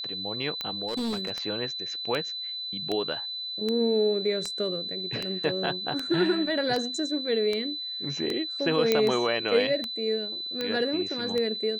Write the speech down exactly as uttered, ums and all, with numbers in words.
matrimonio, amor, Mm. vacaciones después y boda. Uh, Dios, todo, te quitaron todo. Pero lo has hecho súper bien. Sí, Jo, ese juego está muy pues, bueno, qué ¿eh? divertido. Me parece mucho más Divertidísimo. divertido